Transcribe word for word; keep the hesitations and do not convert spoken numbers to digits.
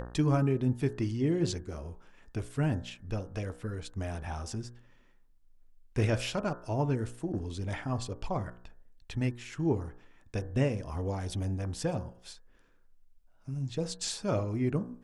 two hundred fifty years ago, the French built their first madhouses. They have shut up all their fools in a house apart to make sure that they are wise men themselves. And just so, you don't